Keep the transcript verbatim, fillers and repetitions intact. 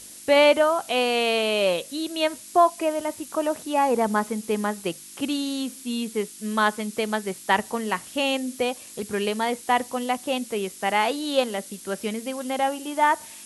Pero, eh, y mi enfoque de la psicología era más en temas de crisis, es más en temas de estar con la gente, el problema de estar con la gente y estar ahí en las situaciones de vulnerabilidad